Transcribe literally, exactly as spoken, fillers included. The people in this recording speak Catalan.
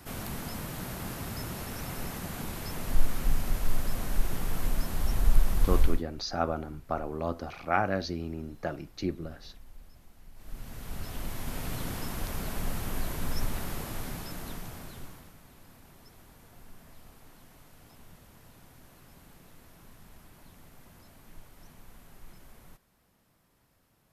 Tot ho llançaven amb paraulotes rares i inintel·ligibles.